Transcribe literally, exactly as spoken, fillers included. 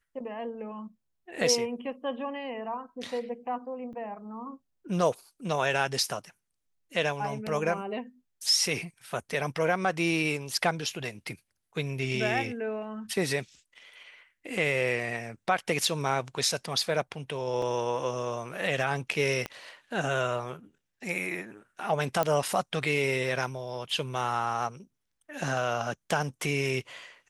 Che bello. Eh E sì, in che stagione era? Ti sei beccato l'inverno? no, no, era d'estate. Era un, Ah, un meno programma, male. sì, infatti, era un programma di scambio studenti, quindi Bello. sì, sì. E, a parte che insomma questa atmosfera appunto eh, era anche eh, eh, aumentata dal fatto che eravamo insomma eh, tanti